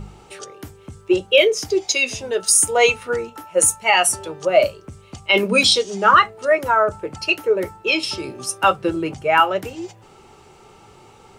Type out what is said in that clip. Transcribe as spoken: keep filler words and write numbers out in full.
The institution of slavery has passed away, and we should not bring our particular issues of the legality